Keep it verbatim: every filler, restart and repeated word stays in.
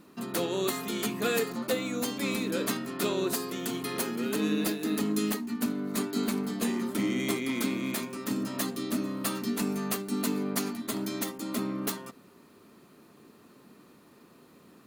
două sticle de iubire, două sticle vechi de vin.